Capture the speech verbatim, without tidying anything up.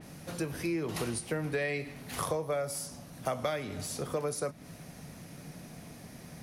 but it's termed a chovas habayis.